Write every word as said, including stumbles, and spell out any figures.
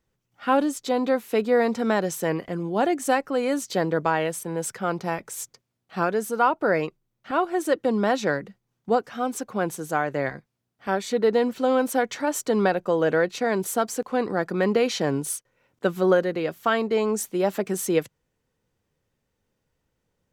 How does gender figure into medicine, and what exactly is gender bias in this context? How does it operate? How has it been measured? What consequences are there? How should it influence our trust in medical literature and subsequent recommendations? The validity of findings, the efficacy of